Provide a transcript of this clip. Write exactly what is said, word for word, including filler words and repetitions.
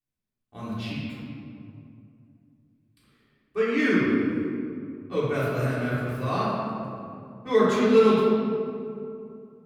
on the cheek. But you, O Bethlehem Ephrathah, who are too little